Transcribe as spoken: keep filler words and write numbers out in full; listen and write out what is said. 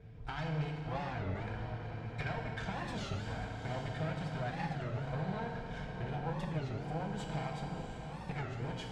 I make my will. And I'll be conscious of that. And I'll be conscious that I have to do the homework and I work to be as informed as possible. And there's much